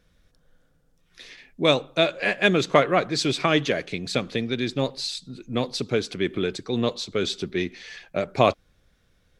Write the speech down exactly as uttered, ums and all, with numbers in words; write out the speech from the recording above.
Well, uh, Emma's quite right. This was hijacking something that is not not supposed to be political, not supposed to be uh, part